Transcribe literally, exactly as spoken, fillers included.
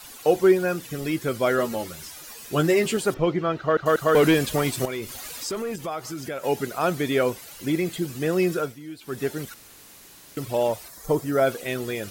Opening them can lead to viral moments. When the interest of Pokemon card card card exploded in twenty twenty, some of these boxes got opened on video, leading to millions of views for different Paul, Pokérev, and Liam.